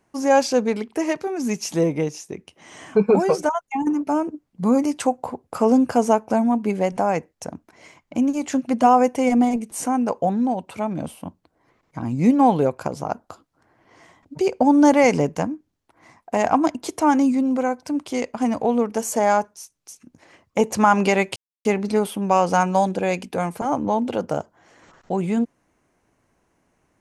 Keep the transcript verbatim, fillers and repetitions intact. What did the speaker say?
yaşla birlikte hepimiz içliğe geçtik. O Doğru. yüzden yani ben böyle çok kalın kazaklarıma bir veda ettim. En iyi, çünkü bir davete yemeğe gitsen de onunla oturamıyorsun. Yani yün oluyor kazak. Bir onları eledim. Ee, ama iki tane yün bıraktım ki hani olur da seyahat etmem gerekir. Biliyorsun bazen Londra'ya gidiyorum falan. Londra'da o yün